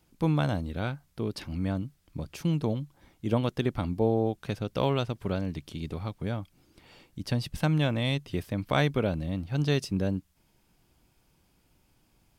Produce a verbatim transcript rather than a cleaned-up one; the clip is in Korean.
뿐만 아니라 또 장면, 뭐 충동 이런 것들이 반복해서 떠올라서 불안을 느끼기도 하고요. 이천십삼 년에 디에스엠 파이브라는 현재 진단